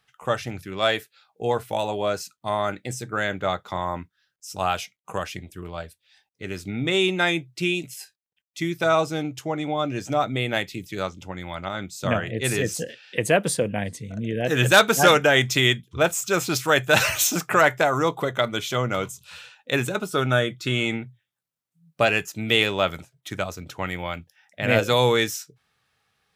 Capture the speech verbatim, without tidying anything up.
Crushing Through Life, or follow us on Instagram.com slash Crushing Through Life. It is May nineteenth, two thousand twenty-one. It is not May nineteenth, two thousand twenty-one. I'm sorry. No, it is. It's, it's episode nineteen. Yeah, that, it is episode that. nineteen. Let's just, just write that. Let's just correct that real quick on the show notes. It is episode nineteen, but it's May eleventh, two thousand twenty-one. And May. As always,